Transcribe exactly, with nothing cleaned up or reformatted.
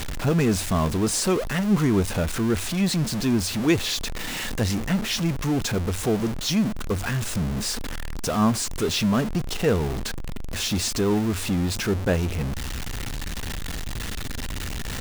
Homir's father was so angry with her for refusing to do as he wished that he actually brought her before the Duke of Athens to ask that she might be killed if she still refused to obey him.